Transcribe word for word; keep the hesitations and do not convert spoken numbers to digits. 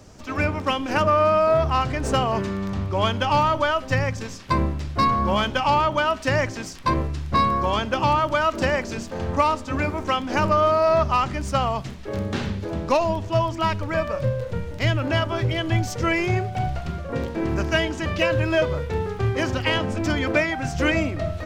The river from Hello, Arkansas, going to Orwell, Texas, going to Orwell, Texas, going to Orwell, Texas, cross the river from Hello, Arkansas. Gold flows like a river in a never-ending stream. The things it can deliver is the answer to your baby's dream.